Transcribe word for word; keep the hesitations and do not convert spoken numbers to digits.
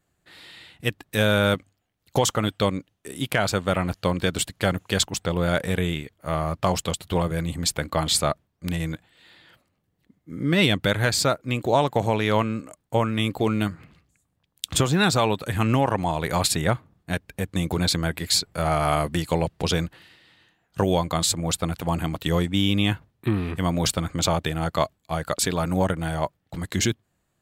Et, äh, koska nyt on ikää sen verran, että on tietysti käynyt keskusteluja eri äh, taustoista tulevien ihmisten kanssa, niin meidän perheessä niin kuin alkoholi on, on niin kuin, se on sinänsä ollut ihan normaali asia, että et niin kuin esimerkiksi ää, viikonloppuisin ruoan kanssa muistan, että vanhemmat joi viiniä. Mm. Ja mä muistan, että me saatiin aika, aika sillain nuorina jo, kun me kysyt,